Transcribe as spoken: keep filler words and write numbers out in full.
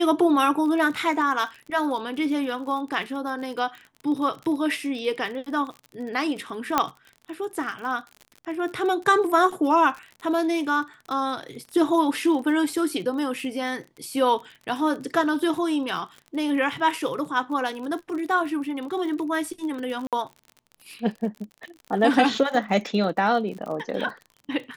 这个部门工作量太大了，让我们这些员工感受到那个不合不合时宜，感觉到难以承受。他说咋了？他说他们干不完活儿，他们那个呃最后十五分钟休息都没有时间休，然后干到最后一秒，那个人还把手都划破了，你们都不知道是不是？你们根本就不关心你们的员工。好的，他说的还挺有道理的，我觉得。